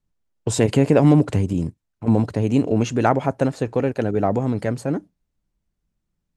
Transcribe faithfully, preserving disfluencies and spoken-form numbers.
بص، هي كده كده هم مجتهدين. هم مجتهدين ومش بيلعبوا حتى نفس الكرة اللي كانوا بيلعبوها من كام سنة.